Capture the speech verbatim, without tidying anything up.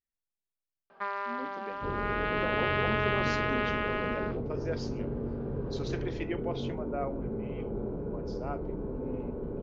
Muito bem. Então vamos vamos fazer o seguinte então, Daniela, vamos fazer assim, ó. Se você preferir, eu posso te mandar um e-mail ou um WhatsApp com